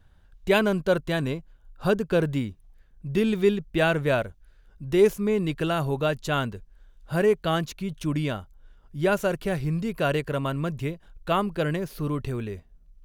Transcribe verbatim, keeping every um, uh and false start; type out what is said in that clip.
त्यानंतर त्याने हद कर दी, दिल विल प्यार व्यार, देस में निकला होगा चांद, हरे कांच की चुडियां यासारख्या हिंदी कार्यक्रमांमध्ये काम करणे सुरू ठेवले.